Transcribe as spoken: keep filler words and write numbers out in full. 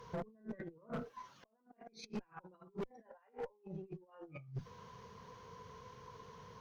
Un anterior poden participar com a grup de treball o individualment.